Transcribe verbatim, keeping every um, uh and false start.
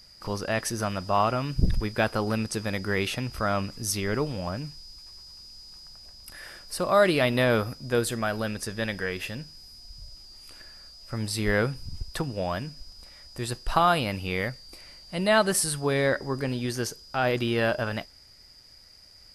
equals x is on the bottom. We've got the limits of integration from zero to one. So already I know those are my limits of integration from zero to one. There's a pi in here, and now this is where we're going to use this idea of an